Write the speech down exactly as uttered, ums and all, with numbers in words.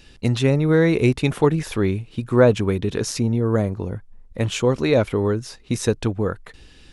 In January eighteen forty-three, he graduated as senior wrangler, and shortly afterwards he set to work.